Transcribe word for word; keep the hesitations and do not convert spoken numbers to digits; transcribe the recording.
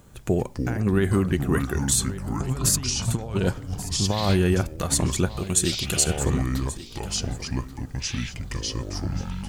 på Angry Hoodic Records. Varje, varje hjärta som släpper musik i kassettformat.